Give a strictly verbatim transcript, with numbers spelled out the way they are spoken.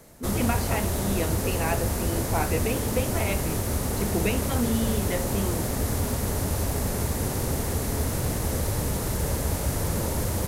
Não tem baixaria, não tem nada assim, sabe? É bem, bem leve. Tipo, bem família, assim.